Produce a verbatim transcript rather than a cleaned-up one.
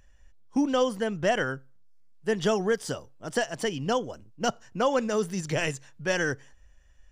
Who knows them better than Joe Rizzo? I'll, t- I'll tell you, no one. No, no one knows these guys better